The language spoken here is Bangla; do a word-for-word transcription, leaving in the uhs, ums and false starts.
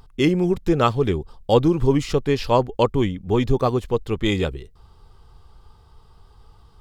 এই মুহূর্তে না হলেও অদূর ভবিষ্যতে সব অটোই বৈধ কাগজপত্র পেয়ে যাবে